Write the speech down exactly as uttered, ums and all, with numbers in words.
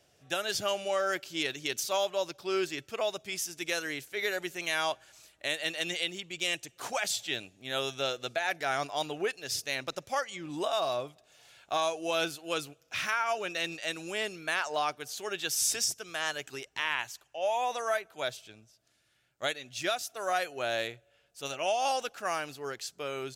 done his homework. He had he had solved all the clues. He had put all the pieces together. He had figured everything out. And and and, and he began to question, you know, the, the bad guy on, on the witness stand. But the part you loved uh, was was how and, and, and when Matlock would sort of just systematically ask all the right questions, right, in just the right way, so that all the crimes were exposed